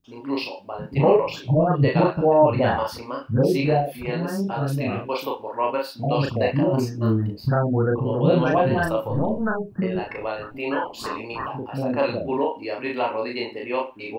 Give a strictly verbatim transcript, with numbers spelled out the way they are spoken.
Incluso Valentino Rossi, de la categoría máxima, siguen fieles al estilo impuesto por Roberts dos décadas antes. Como podemos ver en esta foto, en la que Valentino se limita a sacar el culo y abrir la rodilla interior igual